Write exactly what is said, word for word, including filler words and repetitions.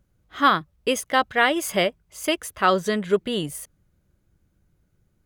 हाँ, इसका प्राइस है सिक्स थाउज़ेंड रुपीज़।